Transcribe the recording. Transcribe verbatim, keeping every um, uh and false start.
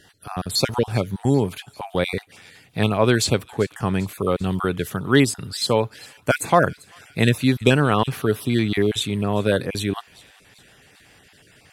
Uh, several have moved away, and others have quit coming for a number of different reasons. So that's hard. And if you've been around for a few years, you know that as you